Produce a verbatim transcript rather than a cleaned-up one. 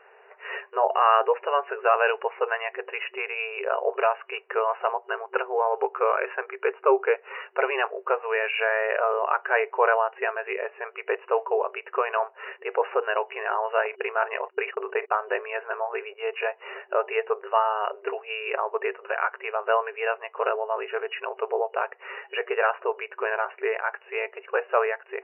No a dostávam sa k záveru, posledné nejaké tri štyri obrázky k samotnému trhu alebo k es and pí päťsto. Prvý nám ukazuje, že aká je korelácia medzi es and pí päťsto a Bitcoinom. Tie posledné roky naozaj primárne od príchodu tej pandémie sme mohli vidieť, že tieto dva druhy alebo tieto dve aktíva veľmi výrazne korelovali, že väčšinou to bolo tak, že keď rastol Bitcoin, rastli akcie, keď klesali akcie,